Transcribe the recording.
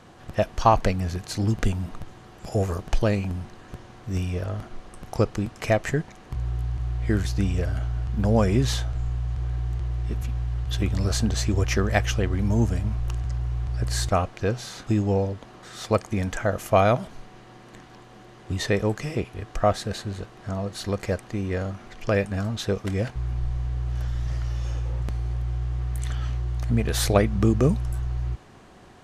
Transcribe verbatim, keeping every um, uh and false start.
at popping as it's looping over playing the uh, clip we captured. Here's the uh, noise, if you, so you can listen to see what you're actually removing. Let's stop this. We will select the entire file. We say OK. It processes it. Now let's look at the, uh, play it now and see what we get. I made a slight boo-boo.